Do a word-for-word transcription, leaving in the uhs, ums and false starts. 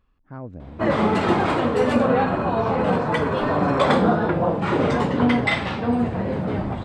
How then?